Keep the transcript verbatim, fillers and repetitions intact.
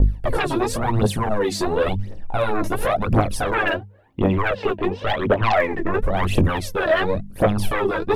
because of this winless run recently, and the fact that perhaps they were, you know, you're actually been slightly behind in the promotion race, that um, fans feel that